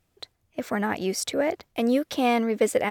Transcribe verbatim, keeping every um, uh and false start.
if we're not used to it. And you can revisit